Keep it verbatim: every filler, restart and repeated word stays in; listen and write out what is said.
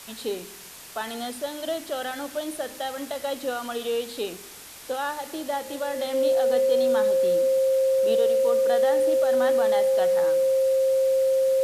છે। પાણીનો સંગ્રહ ચોરાણું પોઈન્ટ સત્તાવન ટકા જોવા મળી રહ્યો છે। તો આ હતી દાંતીવાડા ડેમની અગત્યની માહિતી। Bureau report Pradhansinh Parmar, Banaskantha.